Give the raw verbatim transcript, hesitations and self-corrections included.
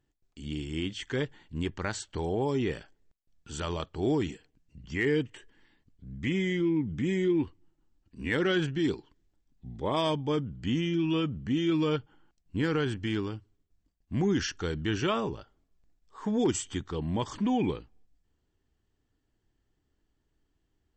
Яичко непростое, золотое. Дед бил, бил, не разбил. Баба била, била, не разбила. Мышка бежала, хвостиком махнула.